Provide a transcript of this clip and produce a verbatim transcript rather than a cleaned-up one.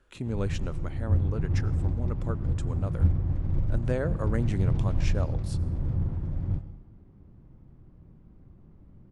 accumulation of Maharan literature from one apartment to another, and there arranging it upon shelves.